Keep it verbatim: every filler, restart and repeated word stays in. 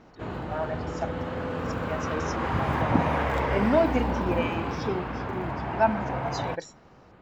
settimana, chissà quante esperienze avessimo fatto. E noi per dire su, su, su Iván non siamo nazioni per